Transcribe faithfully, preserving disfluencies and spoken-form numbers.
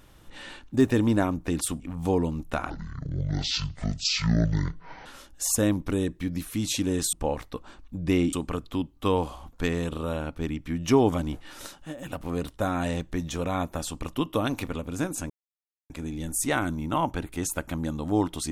Determinante il suo volontà. Una situazione sempre più difficile sporto, dei, soprattutto per, per i più giovani. Eh, la povertà è peggiorata soprattutto anche per la presenza anche degli anziani, no? Perché sta cambiando molto, si